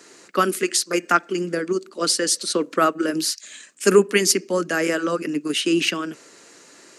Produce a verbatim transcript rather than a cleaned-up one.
conflicts by tackling the root causes to solve problems through principled dialogue and negotiation.